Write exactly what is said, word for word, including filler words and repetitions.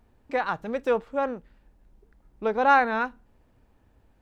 แกอาจจะไม่เจอเพื่อนเลยก็ได้นะ